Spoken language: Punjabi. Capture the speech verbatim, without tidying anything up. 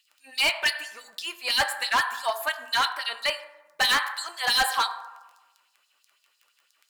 मैं प्रतियोगी ਵਿਆਜ ਦਰਾਂ ਦੀ ਆਫਰ ਨਾ ਕਰਨ ਲਈ ਬੈਂਕ ਤੋਂ ਨਾਰਾਜ਼ ਹਾਂ।